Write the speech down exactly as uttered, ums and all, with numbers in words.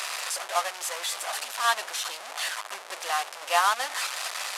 und Organisations auf die Fahne geschrieben und begleiten gerne